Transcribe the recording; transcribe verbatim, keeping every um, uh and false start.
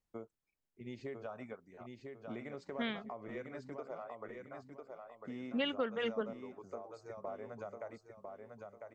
initiate जारी कर दिया, इनिशिएट लेकिन उसके बाद हम्म अवेयरनेस भी तो फैलानी पड़ेगी, अवेयरनेस भी तो फैलानी पड़ेगी कि बिल्कुल ज्यादा से ज्यादा बिल्कुल लोग उस बारे में जानकारी बारे में जानकारी